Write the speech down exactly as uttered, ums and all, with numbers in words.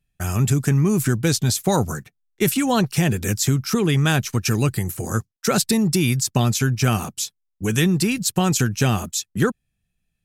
who can move your business forward. If you want candidates who truly match what you're looking for, trust Indeed Sponsored Jobs. With Indeed Sponsored Jobs, you're